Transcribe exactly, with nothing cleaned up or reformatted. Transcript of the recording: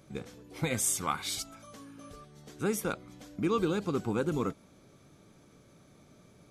Ne svašta. Zaista, bilo bi lepo da povedemo računa